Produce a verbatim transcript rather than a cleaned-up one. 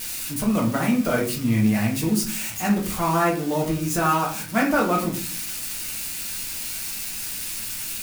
And from the Rainbow Community Angels and the Pride Lobbies are Rainbow Local